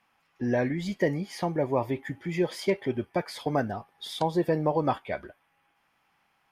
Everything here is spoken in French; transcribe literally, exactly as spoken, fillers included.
La Lusitanie semble avoir vécu plusieurs siècles de pax romana, sans événements remarquables.